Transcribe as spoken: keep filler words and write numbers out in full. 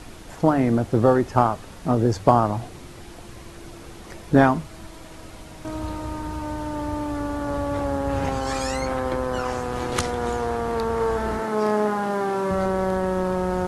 flame at the very top of this bottle. Now,